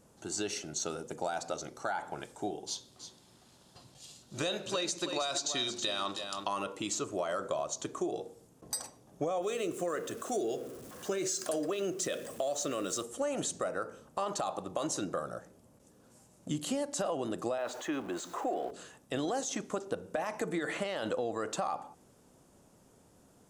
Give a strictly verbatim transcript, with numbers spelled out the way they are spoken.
position so that the glass doesn't crack when it cools. Then place the glass tube down on a piece of wire gauze to cool. While waiting for it to cool, place a wingtip, also known as a flame spreader, on top of the Bunsen burner. You can't tell when the glass tube is cool unless you put the back of your hand over top.